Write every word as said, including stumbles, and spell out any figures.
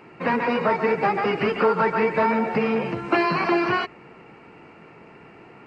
ದಂತಿ ವಜ್ರದಂತಿ ದಿಕ್ಕು ವಜ್ರದಂತಿ